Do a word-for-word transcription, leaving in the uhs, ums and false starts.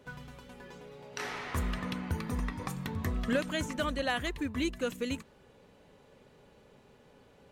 Le président de la République, Félix